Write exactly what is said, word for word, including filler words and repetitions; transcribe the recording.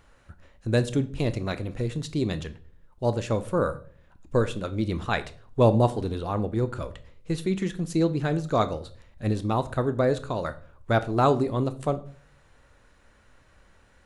and then stood panting like an impatient steam engine, while the chauffeur, a person of medium height, well muffled in his automobile coat, his features concealed behind his goggles, and his mouth covered by his collar, rapped loudly on the front